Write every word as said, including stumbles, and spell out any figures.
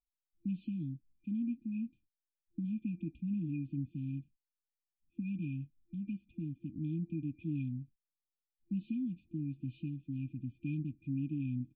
Michelle, can I be correct? Life after twenty years inside. Friday, August twelfth at nine thirty p m Michelle explores the shelf life of a stand-up comedian,